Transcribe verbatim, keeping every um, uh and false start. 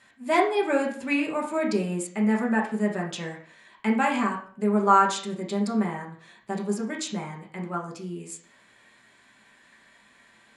Then they rode three or four days, and never met with adventure, and by hap they were lodged with a gentle man that was a rich man and well at ease.